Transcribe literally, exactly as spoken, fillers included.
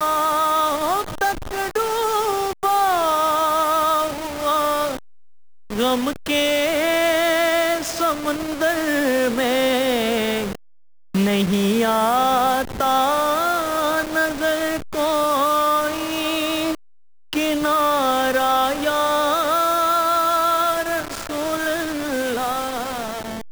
तक डूबा गम के समंदर में नहीं आता नजर कोई किनारा।